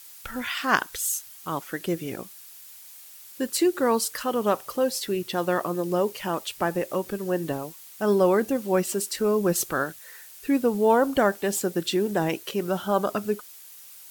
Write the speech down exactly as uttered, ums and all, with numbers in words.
Perhaps I'll forgive you." The two girls cuddled up close to each other on the low couch by the open window, and lowered their voices to a whisper. Through the warm darkness of the June night came the hum of the